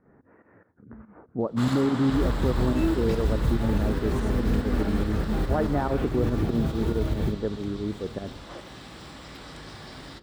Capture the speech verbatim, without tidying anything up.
what maybe equivalent to like the United States champion of W W E. Right now, it's equivalent between three-day champion of W W E, but that's